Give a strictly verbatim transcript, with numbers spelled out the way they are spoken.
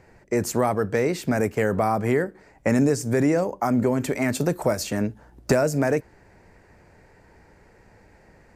It's Robert Bache, Medicare Bob here, and in this video I'm going to answer the question, does Medicare